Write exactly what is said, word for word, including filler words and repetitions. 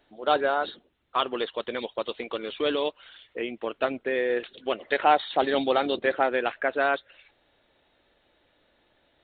murallas, árboles, tenemos cuatro o cinco en el suelo, e importantes, bueno, tejas, salieron volando tejas de las casas.